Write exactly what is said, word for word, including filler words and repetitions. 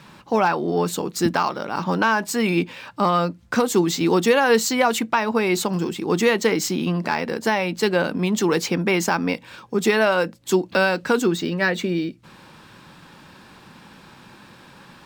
后来我所知道的，然后那至于呃柯主席，我觉得是要去拜会宋主席，我觉得这也是应该的，在这个民主的前辈上面，我觉得主呃柯主席应该去。